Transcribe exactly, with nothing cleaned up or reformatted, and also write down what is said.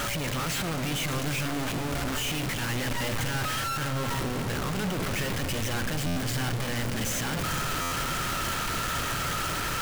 je glasova biće održan u kući Kralja Petra prvog u Beogradu. Početak je zakazan za devetnaest sati.